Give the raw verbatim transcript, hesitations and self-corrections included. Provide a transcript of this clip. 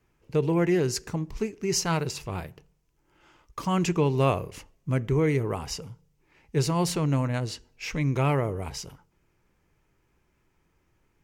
the Lord is completely satisfied. Conjugal love, Madhurya Rasa, is also known as Sringara Rasa.